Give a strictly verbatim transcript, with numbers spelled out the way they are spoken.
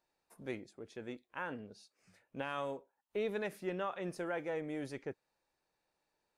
these, which are the ands. Now, even if you're not into reggae music,